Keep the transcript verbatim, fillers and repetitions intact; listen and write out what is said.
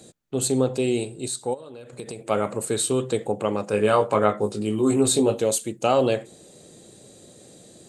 Não se mantém escola, né? Porque tem que pagar professor, tem que comprar material, pagar a conta de luz, não se mantém hospital, né?